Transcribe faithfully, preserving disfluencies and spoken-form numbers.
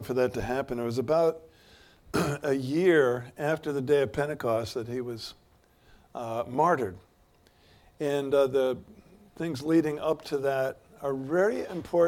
for that to happen. It was about a year after the day of Pentecost that he was uh, martyred. And uh, the things leading up to that are very important.